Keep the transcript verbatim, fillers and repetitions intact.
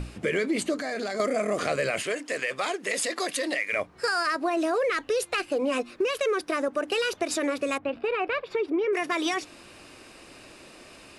Pero he visto caer la gorra roja de la suerte de Bart de ese coche negro. Oh, abuelo, una pista genial. Me has demostrado por qué las personas de la tercera edad sois miembros valiosos.